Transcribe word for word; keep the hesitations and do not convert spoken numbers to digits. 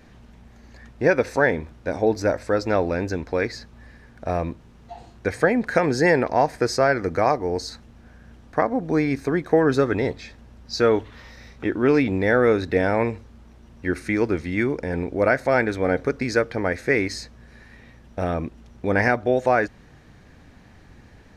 You have the frame that holds that Fresnel lens in place. Um, the frame comes in off the side of the goggles probably three quarters of an inch. So it really narrows down your field of view. And what I find is when I put these up to my face, um, when I have both eyes